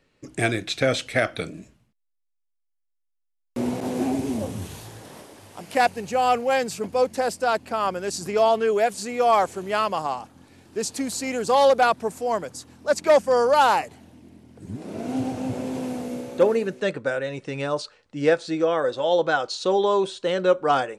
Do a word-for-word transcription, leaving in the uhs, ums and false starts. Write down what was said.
And it's Test Captain. I'm Captain John Wenz from Boat Test dot com, and this is the all-new F Z R from Yamaha. This two-seater is all about performance. Let's go for a ride. Don't even think about anything else. The F Z R is all about solo stand-up riding.